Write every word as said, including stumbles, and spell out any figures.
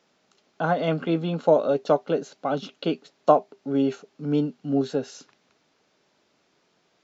I am craving for a Chocolate Sponge Cake Topped with Mint Mousses